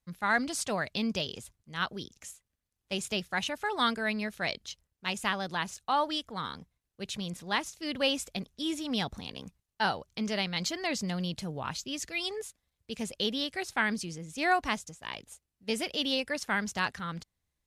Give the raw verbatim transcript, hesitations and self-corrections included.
from farm to store in days, not weeks. They stay fresher for longer in your fridge. My salad lasts all week long, which means less food waste and easy meal planning. Oh, and did I mention there's no need to wash these greens? Because eighty acres Farms uses zero pesticides. Visit eighty acres farms dot com.